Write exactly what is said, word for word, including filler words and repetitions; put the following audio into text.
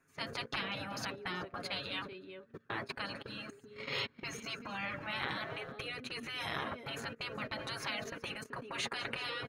सच क्या ही हो सकता है आपको चाहिए। आजकल की इसी वर्ल्ड में अन्य तीनों चीज़ें आप देख सकते हैं, बटन जो साइड से थी उसको पुश करके आप